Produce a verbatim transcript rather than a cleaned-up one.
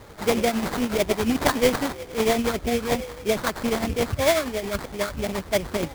del domicilio, perché muchas veces eran los que las actividades o las, las, las perfectas.